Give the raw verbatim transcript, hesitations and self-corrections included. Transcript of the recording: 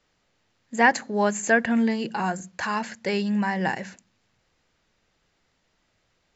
That was certainly a tough day in my life.